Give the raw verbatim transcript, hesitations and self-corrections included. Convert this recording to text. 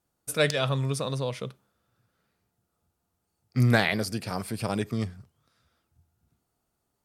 Das drei gleich an, nur das anders ausschaut. Nein, also die Kampfmechaniken